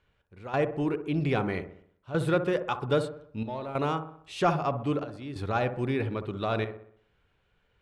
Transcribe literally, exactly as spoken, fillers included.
رائے پور انڈیا میں حضرت اقدس مولانا شاہ عبد العزیز رائے پوری رحمۃ اللہ نے